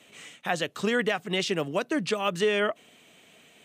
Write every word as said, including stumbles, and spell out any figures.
has a clear definition of what their jobs are,